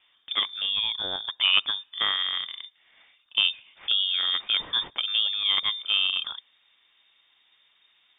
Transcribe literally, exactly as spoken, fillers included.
så ned over Orlando øh, i, i øh, Denver, dernede hedder det. Øh,